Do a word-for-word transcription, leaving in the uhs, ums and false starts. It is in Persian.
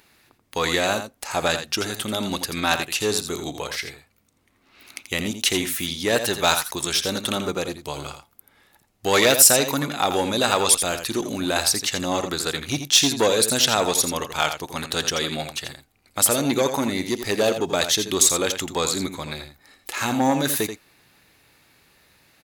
باید توجهتونم متمرکز به او باشه. یعنی کیفیت وقت گذاشتنتونم ببرید بالا. باید سعی کنیم عوامل حواس پرتی رو اون لحظه کنار بذاریم. هیچ چیز باعث نشه حواس ما رو پرت بکنه تا جای ممکن. مثلا نگاه کنید یه پدر با بچه دو سالش تو بازی میکنه، تمام فکر